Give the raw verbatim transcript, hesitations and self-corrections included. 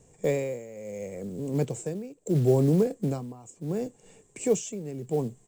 ε, με το Θέμη, κουμπώνουμε να μάθουμε ποιος είναι λοιπόν